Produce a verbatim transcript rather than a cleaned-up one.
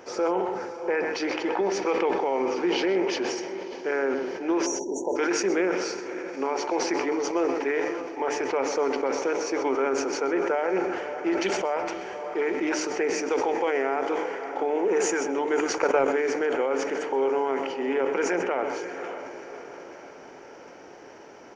é de que, com os protocolos vigentes é, nos estabelecimentos, nós conseguimos manter uma situação de bastante segurança sanitária e, de fato, isso tem sido acompanhado com esses números cada vez melhores que foram aqui apresentados.